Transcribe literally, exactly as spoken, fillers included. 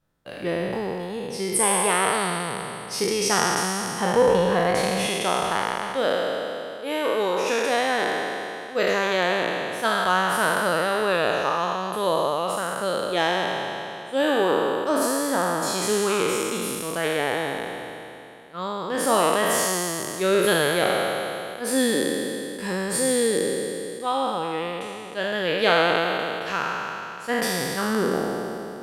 人一直在压抑，实际上很不平衡的情绪状态。对，因为我学生要为他压抑，上班上课要为了好好做上课压抑，所以我二十四小时其实我也是一直都在压抑。然后那时候有在吃忧郁症的药，但是可能是不知道为什么原因跟那个药有点卡，身体很像木偶。